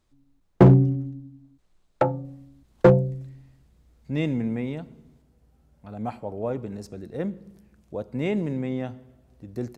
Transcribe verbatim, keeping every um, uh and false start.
اتنين من مية على محور واي بالنسبة للام، واتنين من مية للدلتا